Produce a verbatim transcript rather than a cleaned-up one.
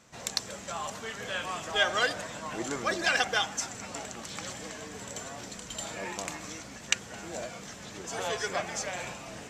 Yeah, right? Why you gotta have balance? I feel good about this.